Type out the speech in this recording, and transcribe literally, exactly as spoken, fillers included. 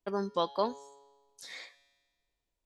un poco.